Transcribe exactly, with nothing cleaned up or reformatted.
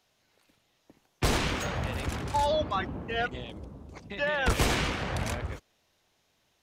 Oh my god! Damn!